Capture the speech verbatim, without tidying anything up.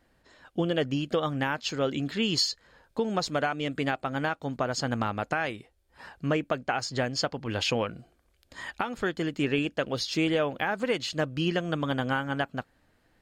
Una na dito ang natural increase, kung mas marami ang pinapanganak kumpara sa namamatay. May pagtaas dyan sa populasyon. Ang fertility rate ng Australia ang average na bilang ng mga nanganganak na